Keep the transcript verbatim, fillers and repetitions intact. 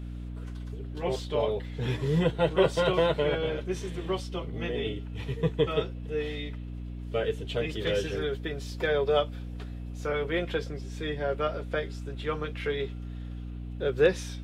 Rostock. Rostock. Uh, this is the Rostock Mini, but the but it's a chunky these pieces version. have been scaled up, so it'll be interesting to see how that affects the geometry of this.